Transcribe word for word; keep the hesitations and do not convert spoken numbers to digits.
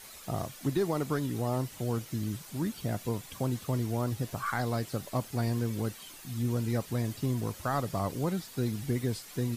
Uh, we did want to bring you on for the recap of twenty twenty-one, hit the highlights of Upland and what you and the Upland team were proud about. What is the biggest thing